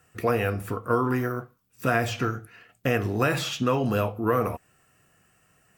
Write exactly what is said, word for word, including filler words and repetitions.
plan for earlier, faster, and less snowmelt runoff.